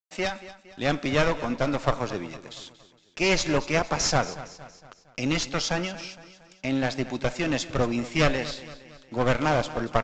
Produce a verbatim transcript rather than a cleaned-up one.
le han pillado contando fajos de billetes. ¿Qué es lo que ha pasado en estos años en las diputaciones provinciales gobernadas por el Partido